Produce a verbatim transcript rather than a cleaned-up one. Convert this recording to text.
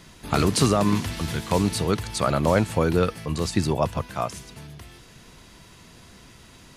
Hallo zusammen und willkommen zurück zu einer neuen Folge unseres Visora Podcasts.